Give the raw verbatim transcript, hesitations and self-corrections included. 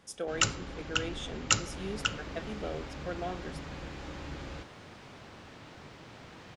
Storing configuration is used for heavy loads or longer stays.